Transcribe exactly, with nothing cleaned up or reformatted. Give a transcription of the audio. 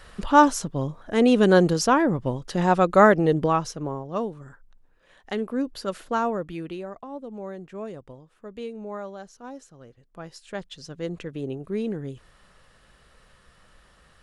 possible and even undesirable to have a garden in blossom all over, and groups of flower beauty are all the more enjoyable for being more or less isolated by stretches of intervening greenery.